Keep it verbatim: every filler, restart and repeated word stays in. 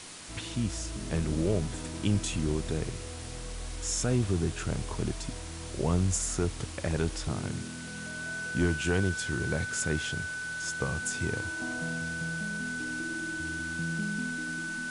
peace and warmth into your day. Savor the tranquility, one sip at a time. Your journey to relaxation starts here.